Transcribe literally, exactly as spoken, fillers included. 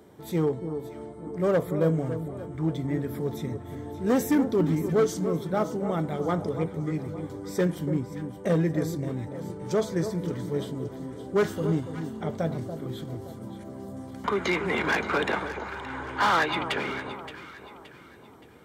till Lord of Lemon do the needful thing. Listen to the voice note that woman that want to help Mary sent to me early this morning. Just listen to the voice note. Wait for me after the voice note. Good evening, my brother. How are you doing?